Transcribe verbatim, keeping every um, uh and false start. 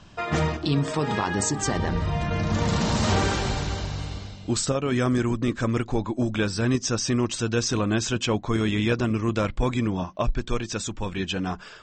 Info dvadeset sedam. U staroj jami rudnika mrkog uglja Zenica sinoć se desila nesreća u kojoj je jedan rudar poginuo, a petorica su povrijeđena.